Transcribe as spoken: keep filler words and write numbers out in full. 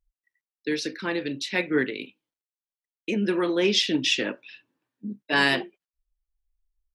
there's a kind of integrity in the relationship that